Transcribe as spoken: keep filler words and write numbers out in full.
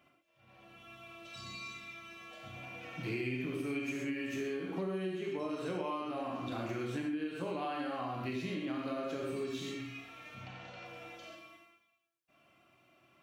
Di tu su chu che kore ji bo se wa da jang ju sen be so la ya di xin yang da che su chi